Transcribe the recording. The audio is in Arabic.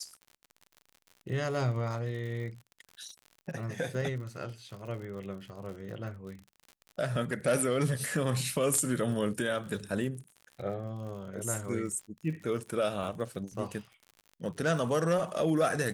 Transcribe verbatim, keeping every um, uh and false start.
يا لهوي عليك. انا ازاي ما سألتش عربي ولا مش عربي؟ يا لهوي. انا كنت عايز اقول لك هو مش مصري لما قلت لي عبد الحليم. اه يا بس لهوي. سكت قلت لا هعرفك دي كده. صح. قلت لها انا بره اول واحد